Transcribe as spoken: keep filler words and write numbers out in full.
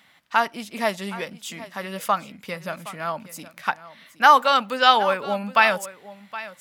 他一一开始就是远距，他就是放影片上去，然后我们自己看。然后我根本不知道我我们班有